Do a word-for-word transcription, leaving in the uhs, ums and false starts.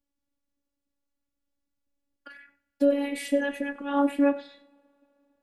对，是的，是的，老师。